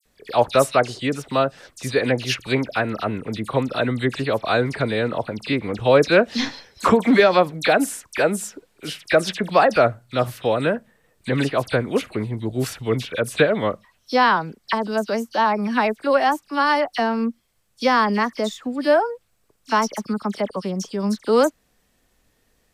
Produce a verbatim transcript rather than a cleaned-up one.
auch das sage ich jedes Mal, diese Energie springt einen an und die kommt einem wirklich auf allen Kanälen auch entgegen. Und heute gucken wir aber ganz, ganz, ganz Stück weiter nach vorne, nämlich auf deinen ursprünglichen Berufswunsch. Erzähl mal. Ja, also was soll ich sagen? Hi Flo erstmal. Ähm, ja, nach der Schule war ich erstmal komplett orientierungslos.